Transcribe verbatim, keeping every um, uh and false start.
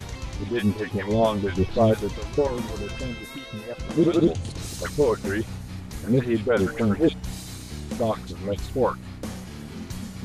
It didn't take him long to decide that the Lord would attend to keep me up a little of poetry, and that he'd better turn his stocks of my sport.